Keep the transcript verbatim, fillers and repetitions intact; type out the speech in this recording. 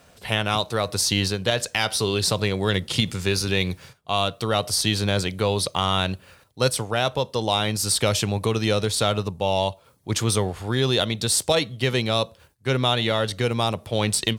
pan out throughout the season. That's absolutely something that we're going to keep visiting uh, throughout the season as it goes on. Let's wrap up the Lions discussion. We'll go to the other side of the ball, which was a really, I mean, despite giving up good amount of yards, good amount of points,